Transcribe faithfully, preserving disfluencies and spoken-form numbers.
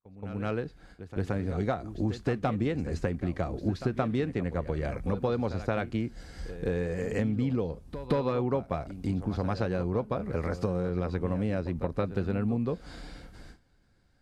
comunales le están diciendo, oiga, usted también está implicado, usted también tiene que apoyar. No podemos estar aquí eh, en vilo toda Europa, incluso más allá de Europa, el resto de las economías importantes en el mundo,